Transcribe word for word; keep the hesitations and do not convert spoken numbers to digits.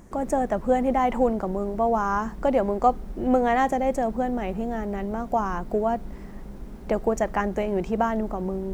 ก็เจอแต่เพื่อนที่ได้ทุนกับมึงปะวะก็เดี๋ยวมึงก็มึงน่าจะได้เจอเพื่อนใหม่ที่งานนั้นมากกว่ากูว่าเดี๋ยวกูจัดการตัวเองอยู่ที่บ้านดีกว่ามึง